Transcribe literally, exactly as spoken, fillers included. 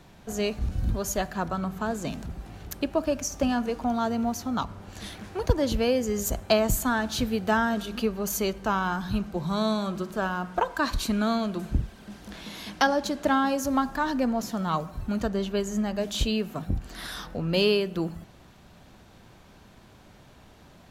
fazer, você acaba não fazendo. E por que isso tem a ver com o lado emocional? Muitas das vezes, essa atividade que você está empurrando, está procrastinando, ela te traz uma carga emocional, muitas das vezes negativa. O medo,